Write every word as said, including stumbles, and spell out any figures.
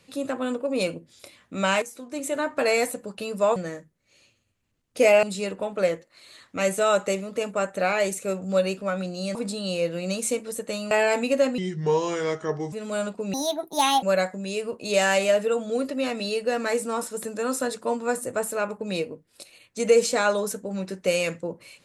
quem tá morando comigo. Mas tudo tem que ser na pressa, porque envolve, né? Que é um dinheiro completo. Mas, ó, teve um tempo atrás que eu morei com uma menina, o dinheiro, e nem sempre você tem. Era amiga da minha irmã, ela acabou vindo morando comigo, e aí, morar comigo, e aí ela virou muito minha amiga, mas, nossa, você não tem noção de como vaci- vacilava comigo. De deixar a louça por muito tempo,